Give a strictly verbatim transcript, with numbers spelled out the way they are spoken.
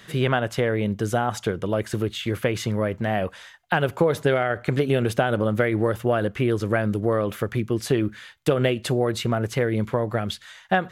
humanitarian disaster, the likes of which you're facing right now. And of course, there are completely understandable and very worthwhile appeals around the world for people to donate towards humanitarian programs. Um,